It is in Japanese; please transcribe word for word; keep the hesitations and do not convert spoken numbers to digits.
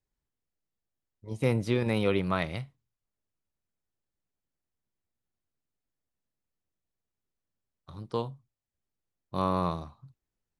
にせんじゅうねんより前？本当？ああ。